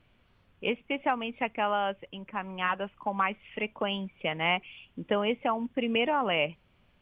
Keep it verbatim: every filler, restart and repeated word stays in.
especialmente aquelas encaminhadas com mais frequência, né? Então, esse é um primeiro alerta.